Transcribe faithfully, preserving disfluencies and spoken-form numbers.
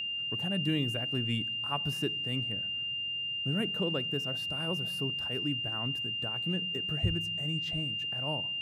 We're kind of doing exactly the opposite thing here. When we write code like this, our styles are so tightly bound to the document, it prohibits any change at all.